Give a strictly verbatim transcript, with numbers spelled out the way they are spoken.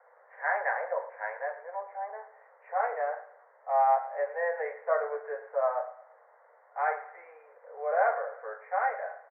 China, I know China. You know China? China, uh, and then they started with this uh, I C whatever for China.